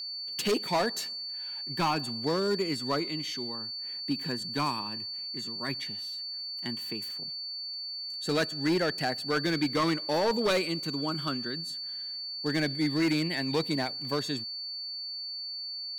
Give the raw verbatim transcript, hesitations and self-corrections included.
Take heart, God's word is right and sure, because God is righteous and faithful. So let's read our text. We're going to be going all the way into the one hundreds. We're going to be reading and looking at verses